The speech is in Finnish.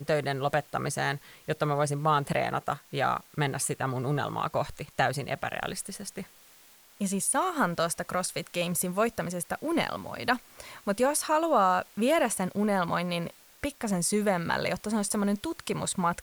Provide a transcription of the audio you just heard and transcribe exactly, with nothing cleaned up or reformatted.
töiden lopettamiseen, jotta mä voisin vaan treenata ja mennä sitä mun unelmaa kohti täysin epärealistisesti. Ja siis saahan tuosta CrossFit Gamesin voittamisesta unelmoida, mutta jos haluaa viedä sen unelmoinnin pikkasen syvemmälle, jotta se olisi semmoinen tutkimusmatka